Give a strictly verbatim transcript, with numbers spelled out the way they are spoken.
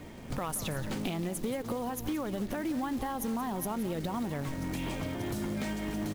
Froster, and this vehicle has fewer than thirty-one thousand miles on the odometer.